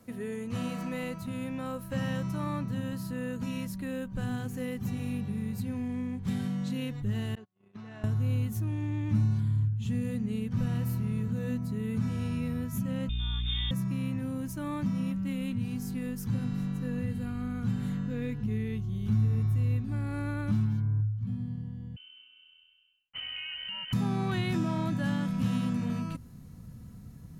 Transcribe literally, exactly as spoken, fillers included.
Venise, mais tu m'as offert tant de cerises que par cette illusion j'ai perdu la raison. Je n'ai pas su retenir cette pièce qui nous enivre, délicieuse comme ce raisin recueilli de tes mains.